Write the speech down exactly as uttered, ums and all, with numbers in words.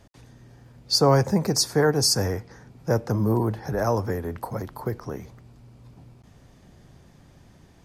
So I think it's fair to say that the mood had elevated quite quickly.